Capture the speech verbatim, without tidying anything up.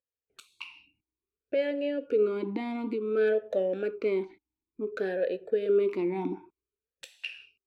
Pe angeo piŋo dano gimaro kongo matek me kato i kwer me karama.